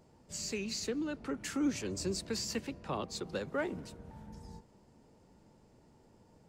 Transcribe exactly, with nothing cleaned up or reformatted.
see similar protrusions in specific parts of their brains.